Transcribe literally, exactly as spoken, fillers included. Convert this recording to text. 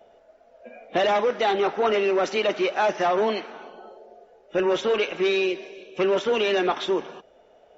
فلا بد أن يكون للوسيلة أثر في الوصول, في في الوصول إلى المقصود.